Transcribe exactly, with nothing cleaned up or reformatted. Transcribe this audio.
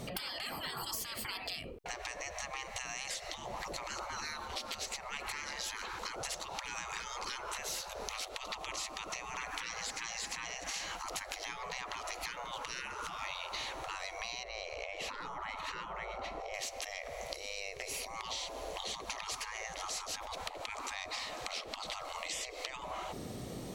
Dale, Juan José Fraile. Independientemente de esto, lo que más me da gusto es que no hay calles. Antes copla de León, antes presupuesto participativo era calles, calles, calles, hasta que ya un día platicamos Bardo y Vladimir y Isaura y Jauregui y este y dijimos nosotros las calles las hacemos por parte del presupuesto del municipio.